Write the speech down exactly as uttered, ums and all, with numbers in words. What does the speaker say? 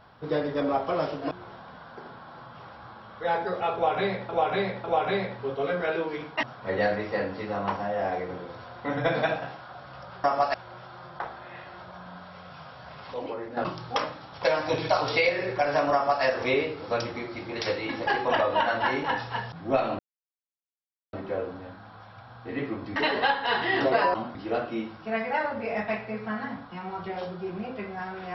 menjadi jam delapan langsung. Aku aku aneh, aku aneh, aku aneh, botolnya melalui. Bayar lisensi sama saya gitu. Rapat. Yang tujuh tak usir karena saya merapat R W, bukan dipilih jadi seksi pembangunan di buang di dalamnya. Jadi belum juga. Lagi. Kira-kira lebih efektif mana yang model begini dengan